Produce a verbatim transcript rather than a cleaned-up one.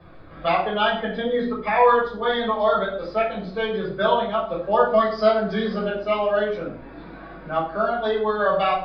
Falcon nine continues to power its way into orbit. The second stage is building up to four point seven G's of acceleration. Now currently we're about